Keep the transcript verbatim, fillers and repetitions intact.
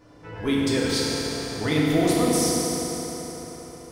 We did it. Reinforcements?